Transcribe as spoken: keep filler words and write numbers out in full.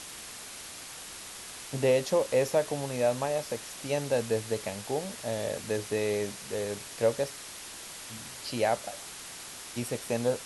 De hecho, esa comunidad maya se extiende desde Cancún, eh, desde, eh, creo que es Chiapas, y se extiende